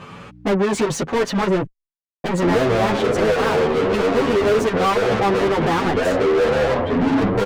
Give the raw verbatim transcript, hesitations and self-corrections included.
Magnesium supports more than enzymatic reactions in the body, including those involved in hormonal balance.